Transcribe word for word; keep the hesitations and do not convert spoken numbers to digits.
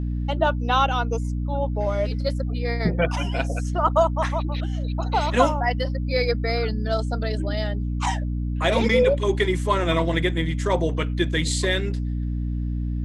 end up not on the school board. You disappear. So, I, don't, I disappear, you're buried in the middle of somebody's land. I don't mean to poke any fun and I don't want to get in any trouble, but did they send